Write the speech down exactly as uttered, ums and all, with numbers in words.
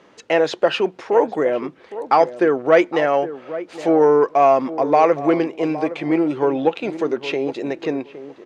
and a special program out there right now for um, a lot of women in the community who are looking for the change and that can